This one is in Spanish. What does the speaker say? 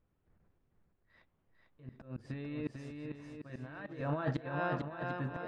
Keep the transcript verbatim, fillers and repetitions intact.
Entonces, pues nada, llegamos allá, llegamos allá,